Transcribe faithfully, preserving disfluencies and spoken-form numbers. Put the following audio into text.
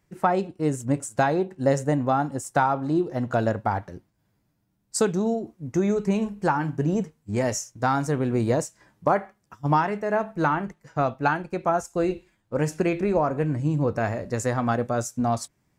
five is mixed diet, less than one is starved leaf and color petal. So do do you think plant breathe? Yes, the answer will be yes. But हमारे तरह plant plant के पास कोई respiratory organ नहीं होता है जैसे हमारे पास नॉस